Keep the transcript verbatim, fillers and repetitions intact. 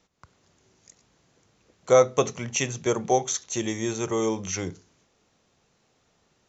как подключить sberbox к телевизору эл джи